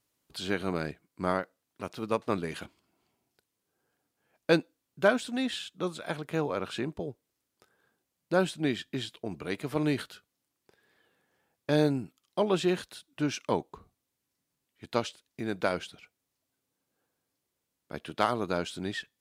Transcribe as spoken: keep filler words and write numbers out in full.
te zeggen mij, maar laten we dat maar liggen. En duisternis, dat is eigenlijk heel erg simpel. Duisternis is het ontbreken van licht. En alle zicht dus ook. Je tast in het duister. Bij totale duisternis